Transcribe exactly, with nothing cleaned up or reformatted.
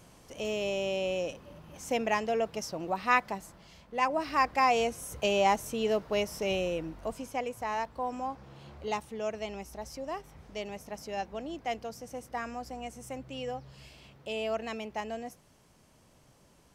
eh, sembrando lo que son oaxacas. La oaxaca es, eh, ha sido pues eh, oficializada como la flor de nuestra ciudad, de nuestra ciudad bonita, entonces estamos en ese sentido eh, ornamentando nuestra